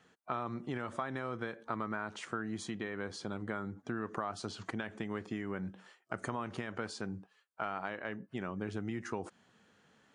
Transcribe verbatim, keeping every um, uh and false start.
Um, you know, if I know that I'm a match for U C Davis and I've gone through a process of connecting with you and I've come on campus and uh, I, I, you know, there's a mutual